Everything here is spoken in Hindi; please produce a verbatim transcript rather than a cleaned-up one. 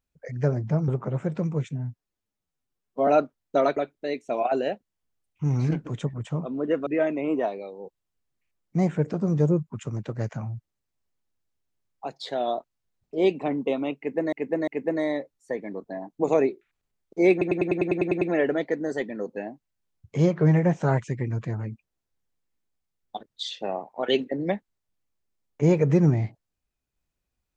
एकदम एकदम, रुक करो फिर तुम पूछना। बड़ा तड़क लगता एक सवाल है। हम्म पूछो पूछो। अब मुझे बढ़िया नहीं जाएगा वो। नहीं फिर तो तुम जरूर पूछो, मैं तो कहता हूँ। अच्छा, एक घंटे में कितने कितने कितने सेकंड होते हैं, वो सॉरी, एक मिनट में कितने सेकंड होते हैं? एक मिनट में साठ सेकंड होते हैं भाई। अच्छा, और एक दिन में? एक दिन में